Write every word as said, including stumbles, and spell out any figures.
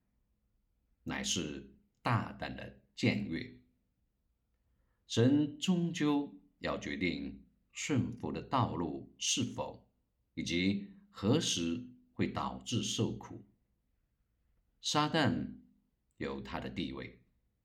乃是大胆的僭越。神终究要决定顺服的道路是否，以及何时会导致受苦。撒旦有他的地位，